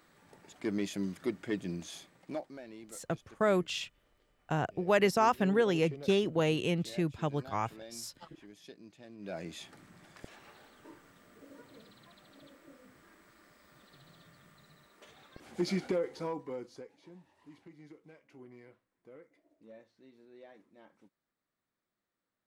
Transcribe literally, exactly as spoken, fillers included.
Give me some good pigeons. Not many, but approach uh, what is often really a gateway into public office. She was sitting ten days. This is Derek's old bird section. These pigeons look natural in here, Derek. Yes, these are the eight natural.